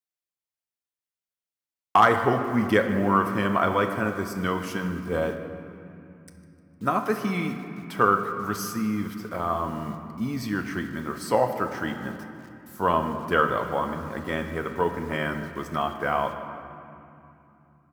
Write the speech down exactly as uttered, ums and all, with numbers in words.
I hope we get more of him. I like kind of this notion that, not that he, Turk, received um, easier treatment or softer treatment from Daredevil. I mean, again, he had a broken hand, was knocked out.